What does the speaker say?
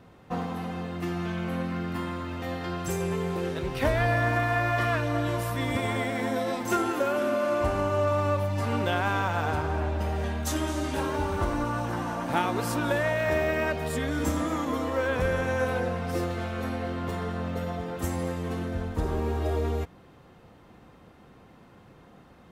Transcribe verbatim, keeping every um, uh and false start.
And can you feel the love tonight? Tonight. How it's laid to rest.